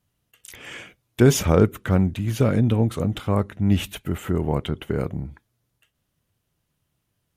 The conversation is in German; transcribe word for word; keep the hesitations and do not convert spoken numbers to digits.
Deshalb kann dieser Änderungsantrag nicht befürwortet werden.